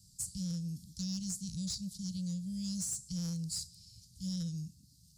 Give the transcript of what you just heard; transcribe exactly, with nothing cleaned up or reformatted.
Um, God is the ocean flooding over us, and um,